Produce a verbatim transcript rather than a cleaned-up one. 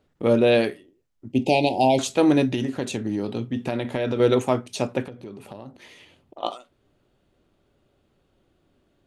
Böyle bir tane ağaçta mı ne delik açabiliyordu. Bir tane kayada böyle ufak bir çatlak atıyordu falan. A-